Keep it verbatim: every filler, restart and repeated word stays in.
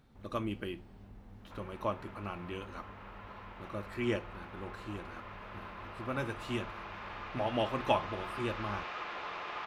แล้วก็มีไปสมัยก่อนติดพนันเยอะครับแล้วก็เครียดนะเป็นโรคเครียดครับคิดว่าน่าจะเครียดหมอหมอคนก่อนบอกว่าเครียดมาก